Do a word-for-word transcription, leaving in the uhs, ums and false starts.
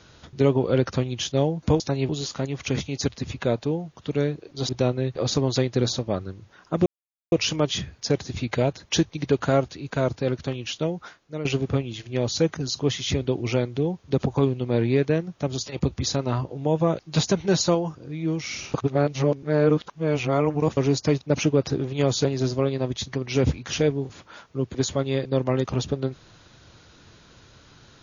drogą elektroniczną po uzyskaniu wcześniej certyfikatu, który został wydany osobom zainteresowanym. Aby otrzymać certyfikat, czytnik do kart i kartę elektroniczną, należy wypełnić wniosek, zgłosić się do urzędu, do pokoju numer jeden, tam zostanie podpisana umowa. Dostępne są już korzystać na przykład wniosek, zezwolenie na wycinkę drzew i krzewów lub wysłanie normalnej korespondencji